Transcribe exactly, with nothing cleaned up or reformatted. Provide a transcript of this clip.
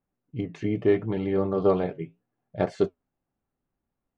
i dri deg miliwn o ddoleri ers y